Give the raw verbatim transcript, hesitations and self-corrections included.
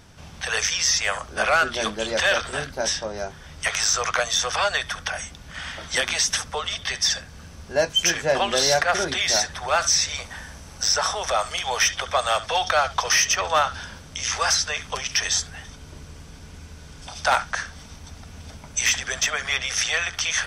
telewizję, radio, internet, jak jest zorganizowany tutaj, jak jest w polityce, czy Polska w tej sytuacji zachowa miłość do Pana Boga, Kościoła i własnej ojczyzny. Tak, jeśli będziemy mieli wielkich